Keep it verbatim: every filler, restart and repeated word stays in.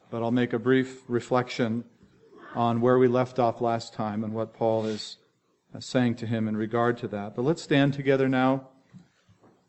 but I'll make a brief reflection on where we left off last time and what Paul is saying to him in regard to that. But let's stand together now